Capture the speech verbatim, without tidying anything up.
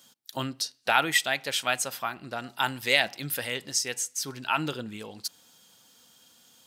Und dadurch steigt der Schweizer Franken dann an Wert im Verhältnis jetzt zu den anderen Währungen.